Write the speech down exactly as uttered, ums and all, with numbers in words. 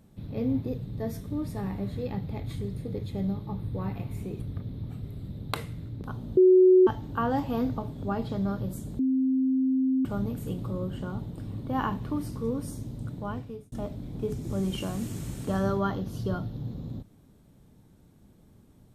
and the, the screws are actually attached to the channel of y-axis. The other hand of Y channel is electronics enclosure. There are two screws. One is at this position, the other one is here.